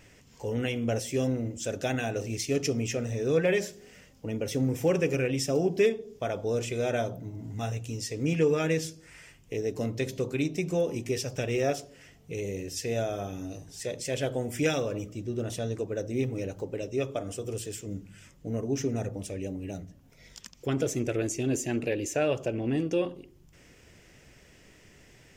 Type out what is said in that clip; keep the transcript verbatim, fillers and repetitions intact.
con una inversión cercana a los dieciocho millones de dólares, una inversión muy fuerte que realiza U T E para poder llegar a más de quince mil hogares eh, de contexto crítico y que esas tareas eh, sea, se, se haya confiado al Instituto Nacional de Cooperativismo y a las cooperativas. Para nosotros es un, un orgullo y una responsabilidad muy grande. ¿Cuántas intervenciones se han realizado hasta el momento?